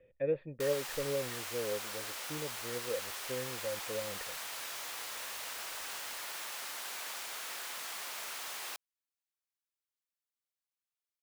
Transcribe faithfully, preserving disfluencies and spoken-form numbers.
Edison, barely twenty-one years old, was a keen observer of the stirring events around him.